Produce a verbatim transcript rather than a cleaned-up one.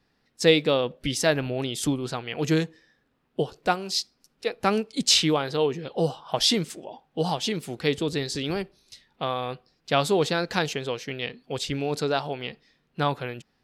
这个比赛的模拟速度上面，我觉得哇，当当一骑完的时候，我觉得哇，好幸福哦，我好幸福可以做这件事，因为呃，假如说我现在看选手训练，我骑摩托车在后面，那我可能